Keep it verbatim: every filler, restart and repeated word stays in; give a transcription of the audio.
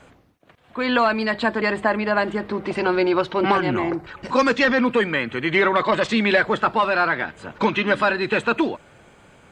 Quello ha minacciato di arrestarmi davanti a tutti se non venivo spontaneamente. Ma no. Come ti è venuto in mente di dire una cosa simile a questa povera ragazza? Continui a fare di testa tua.